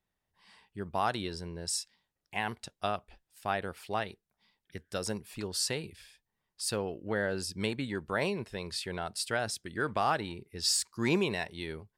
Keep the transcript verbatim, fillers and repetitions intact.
Your body is in this amped up fight or flight. It doesn't feel safe. So whereas maybe your brain thinks you're not stressed, but your body is screaming at you